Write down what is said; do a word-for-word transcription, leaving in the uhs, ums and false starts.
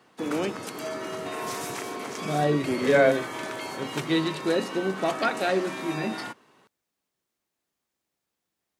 Muito. Mas é, é porque a gente conhece como papagaio aqui, né?